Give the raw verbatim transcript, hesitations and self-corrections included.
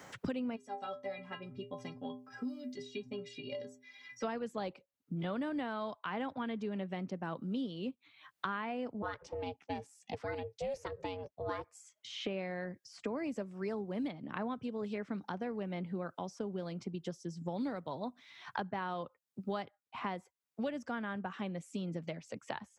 putting myself out there and having people think, well, who does she think she is? So I was like, no, no, no, I don't want to do an event about me. I want to make this, if we're going to do something, let's share stories of real women. I want people to hear from other women who are also willing to be just as vulnerable about what has what has gone on behind the scenes of their success.